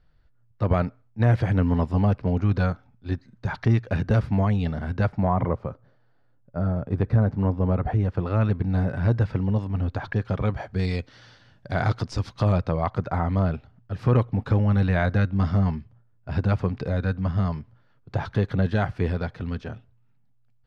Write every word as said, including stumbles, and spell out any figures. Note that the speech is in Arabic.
طبعًا نعرف إحنا المنظمات موجودة لتحقيق أهداف معينة، أهداف مُعرّفة. آآ إذا كانت منظمة ربحية في الغالب إن هدف المنظمة هو تحقيق الربح بعقد صفقات أو عقد أعمال. الفرق مكونة لإعداد مهام، أهدافهم إعداد مهام وتحقيق نجاح في هذاك المجال.